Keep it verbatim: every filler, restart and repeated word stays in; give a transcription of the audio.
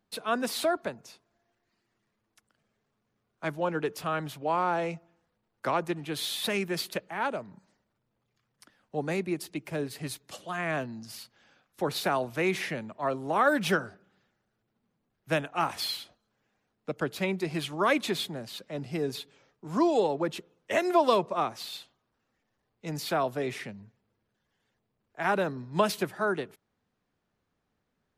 on the serpent. I've wondered at times why God didn't just say this to Adam. Well, maybe it's because his plans for salvation are larger than us, that pertain to his righteousness and his rule, which envelope us in salvation. Adam must have heard it.